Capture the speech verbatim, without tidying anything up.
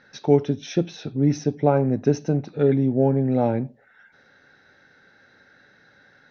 escorted ships resupplying the distant early warning line